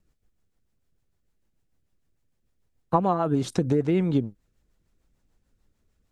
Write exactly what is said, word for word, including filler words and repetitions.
Ama abi işte dediğim gibi